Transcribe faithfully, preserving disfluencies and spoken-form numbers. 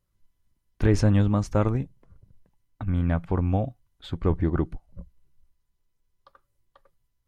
Tres años más tarde, Amina formó su propio grupo.